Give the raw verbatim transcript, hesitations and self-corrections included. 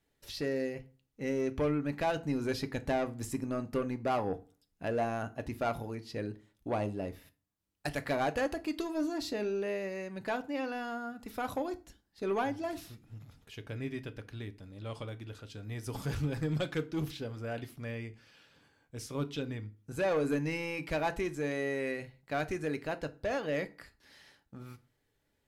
שפול מקארטני הוא זה שכתב בסגנון טוני ברו על העטיפה האחורית של ויילד לייף. אתה קראת את הכיתוב הזה של מקארטני על העטיפה האחורית של ויילד לייף? כשקניתי את התקליט, אני לא יכול להגיד לך שאני זוכר מה כתוב שם, זה היה לפני עשרות שנים. זהו, אז אני קראתי את זה, קראתי את זה לקראת הפרק,